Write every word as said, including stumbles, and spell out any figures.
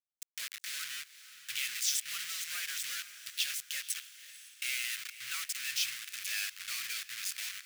But Gordon, again, it's just one of those writers where it just gets it. And not to mention that Redondo, who was on